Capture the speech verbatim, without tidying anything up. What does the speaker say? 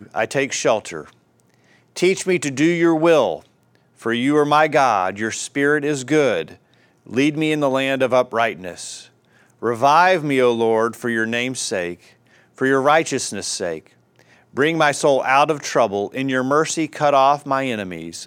I take shelter. Teach me to do your will, for you are my God. Your spirit is good. Lead me in the land of uprightness. Revive me, O Lord, for your name's sake, for your righteousness' sake. Bring my soul out of trouble. In your mercy cut off my enemies.